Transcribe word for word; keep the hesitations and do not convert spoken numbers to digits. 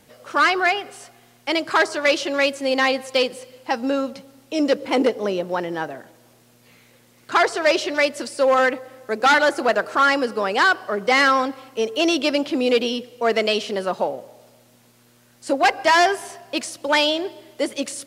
Crime rates and incarceration rates in the United States have moved independently of one another. Incarceration rates have soared regardless of whether crime is going up or down in any given community or the nation as a whole. So what does explain this explosion